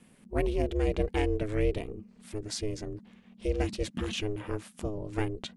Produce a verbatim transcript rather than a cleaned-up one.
When he had made an end of reading for the season, he let his passion have full vent.